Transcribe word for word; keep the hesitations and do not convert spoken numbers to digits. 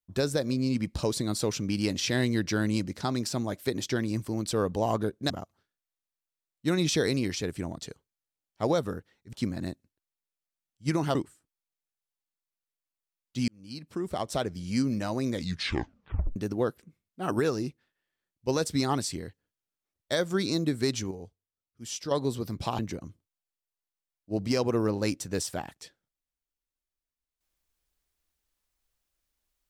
does that mean you need to be posting on social media and sharing your journey and becoming some like fitness journey influencer or a blogger? No. You don't need to share any of your shit if you don't want to. However, if you document it, you don't have proof. Do you need proof outside of you knowing that you did the work? Not really. But let's be honest here. Every individual who struggles with imposter syndrome will be able to relate to this fact.